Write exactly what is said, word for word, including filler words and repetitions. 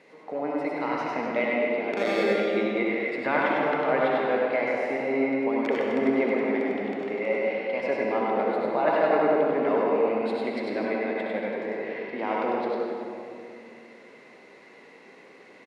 कौन से कहाँ से कंटेंट लेके आता है लड़की के लिए। सिद्धार्थ शुक्ला हर जगह कैसे पॉइंट ऑफ व्यू के मूवमेंट होते हैं, कैसा दिमाग होता है। उसको बारह साल का तो अपने डाउट सिक्स फिल्म में अच्छा करते थे। तो यहाँ तो